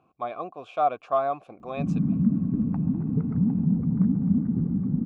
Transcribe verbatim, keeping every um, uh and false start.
My uncle shot a triumphant glance at me.